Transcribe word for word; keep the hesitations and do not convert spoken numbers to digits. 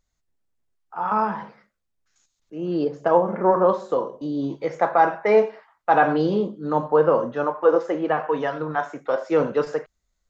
Ay, sí, está horroroso. Y esta parte, para mí, no puedo. Yo no puedo seguir apoyando una situación. Yo sé